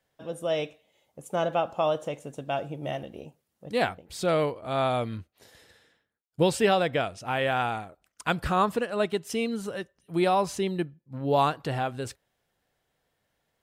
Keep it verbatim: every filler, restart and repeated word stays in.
It was like, it's not about politics, it's about humanity. Yeah. So um, we'll see how that goes. I, uh, I'm confident. Like, it seems it, we all seem to want to have this